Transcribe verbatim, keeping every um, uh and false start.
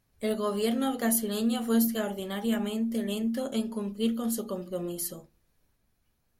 El gobierno brasileño fue extraordinariamente lento en cumplir con su compromiso.